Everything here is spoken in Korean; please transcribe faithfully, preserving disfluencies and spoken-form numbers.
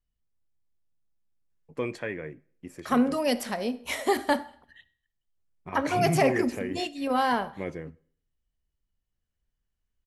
어떤 차이가 있- 있으신가요? 감동의 차이? 아, 감동의 차이, 감동의 그 차이. 분위기와 맞아요.